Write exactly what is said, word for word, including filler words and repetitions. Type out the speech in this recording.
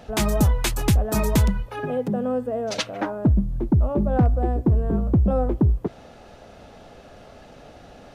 Palagua, palagua, esto no se va a acabar. Vamos para la playa.